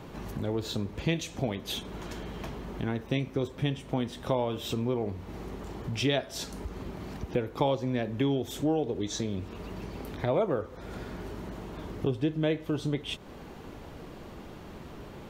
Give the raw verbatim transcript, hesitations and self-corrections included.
there was some pinch points, and I think those pinch points caused some little jets that are causing that dual swirl that we've seen. However, those did make for some